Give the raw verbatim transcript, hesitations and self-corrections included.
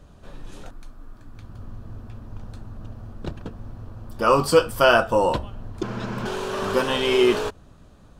Go to Fairport. I'm gonna need